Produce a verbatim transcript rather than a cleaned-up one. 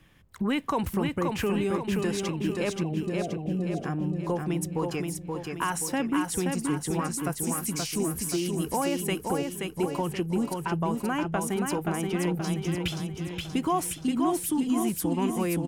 wey come from petroleum industry and government budget. As February twenty twenty-one statistics show say the oil sector dey contribute about nine percent of Nigerian G D P because e no too easy to run oil